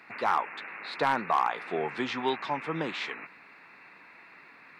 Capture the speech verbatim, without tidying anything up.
Gout, stand by for visual confirmation.